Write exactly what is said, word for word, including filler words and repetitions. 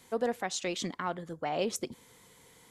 little bit of frustration out of the way so that